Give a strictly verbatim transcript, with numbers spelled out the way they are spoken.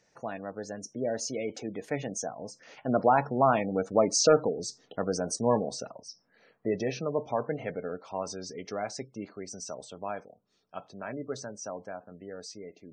line represents B R C A two deficient cells, and the black line with white circles represents normal cells. The addition of a PARP inhibitor causes a drastic decrease in cell survival, up to ninety percent cell death in B R C A two